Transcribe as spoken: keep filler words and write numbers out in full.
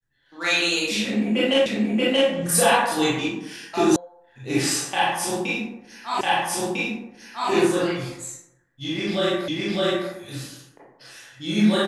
Radiation. Exactly. Oh. Exactly. Oh. Exactly. Oh, my goodness. You need like, you need like, you need like